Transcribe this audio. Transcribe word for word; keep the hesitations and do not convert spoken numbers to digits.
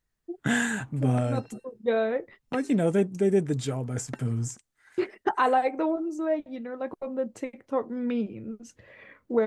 But Not the good guy. well, you know, they they did the job, I suppose. I like the ones where, you know, like on the TikTok memes where